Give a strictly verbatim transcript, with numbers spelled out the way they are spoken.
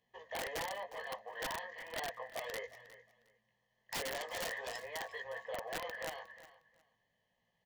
Voluntariado con la ambulancia, compadre, ayudando a la ciudadanía de nuestra bolsa.